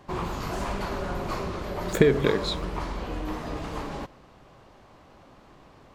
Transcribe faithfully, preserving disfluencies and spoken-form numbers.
Favorites.